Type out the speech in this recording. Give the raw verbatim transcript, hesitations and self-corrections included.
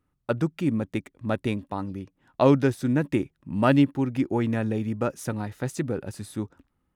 ꯑꯗꯨꯛꯀꯤ ꯃꯇꯤꯛ ꯃꯇꯦꯡ ꯄꯥꯡꯂꯤ꯫ ꯑꯗꯨꯗꯁꯨ ꯅꯠꯇꯦ ꯃꯅꯤꯄꯨꯔꯒꯤ ꯑꯣꯏꯅ ꯂꯩꯔꯤꯕ ꯁꯉꯥꯏ ꯐꯦꯁꯇꯤꯚꯦꯜ ꯑꯁꯤꯁꯨ